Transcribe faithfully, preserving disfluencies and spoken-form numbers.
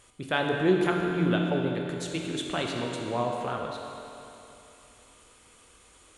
We found the blue campagula holding a conspicuous place amongst the wild flowers.